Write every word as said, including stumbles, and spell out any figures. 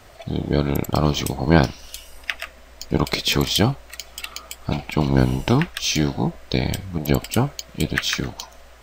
이 면을 나눠주고 보면 이렇게 지워지죠? 한쪽 면도 지우고, 네, 문제없죠? 얘도 지우고.